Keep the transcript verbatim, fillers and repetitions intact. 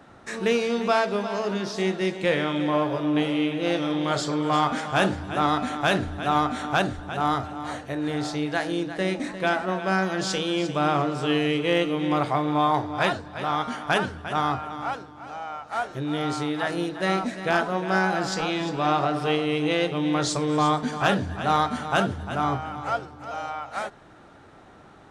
লিবাগ মুর্শিদকে মওলির মাশাআল্লাহ আল্লাহ আল্লাহ আল্লাহ নিশিরাইতে কারবাশি বাজে মারহাবা আল্লাহ আল্লাহ নিশিরাইতে কারবাশি বাজে মাশাআল্লাহ আল্লাহ আল্লাহ